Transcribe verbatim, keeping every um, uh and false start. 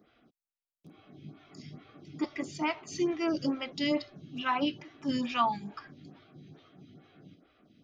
The cassette single omitted "Right to Wrong".